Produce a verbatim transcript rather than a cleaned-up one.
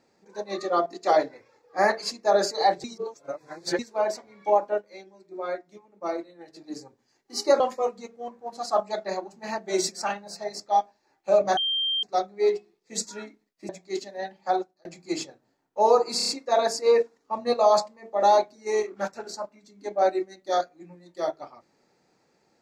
with the nature of the child. And इसी तरह से these were some important aims given by the naturalism. इसके अलावा पर ये कौन कौन सा सब्जेक्ट है उसमें है बेसिक साइंस है इसका language history education and health education. और इसी तरह से हमने लास्ट में पढ़ा कि ये मेथड्स ऑफ टीचिंग के बारे में क्या इन्होंने क्या कहा।